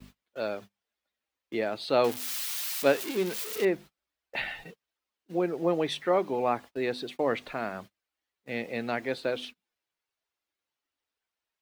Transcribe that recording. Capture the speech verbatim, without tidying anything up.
Uh, yeah. So, but you know, if when when we struggle like this as far as time, and, and I guess that's